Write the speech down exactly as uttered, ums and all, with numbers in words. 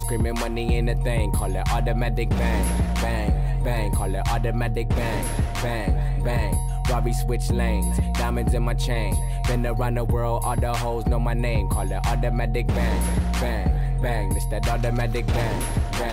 Screaming money ain't a thing, call it automatic bang, bang, bang, call it automatic bang, bang, bang. Robbie switch lanes, diamonds in my chain. Been around the world, all the hoes know my name. Call it automatic bang, bang, bang. It's that automatic bang, bang.